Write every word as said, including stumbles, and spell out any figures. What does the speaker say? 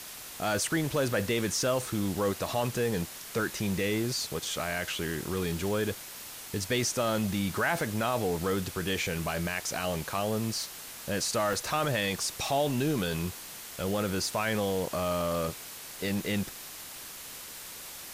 Uh, screenplays by David Self, who wrote The Haunting and thirteen days, which I actually really enjoyed. It's based on the graphic novel Road to Perdition by Max Allan Collins, and it stars Tom Hanks, Paul Newman, and one of his final uh, in in